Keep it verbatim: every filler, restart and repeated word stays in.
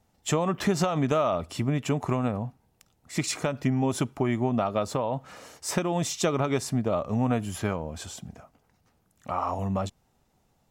저 오늘 퇴사합니다. 기분이 좀 그러네요. 씩씩한 뒷모습 보이고 나가서 새로운 시작을 하겠습니다. 응원해 주세요. 하셨습니다. 아, 오늘 마지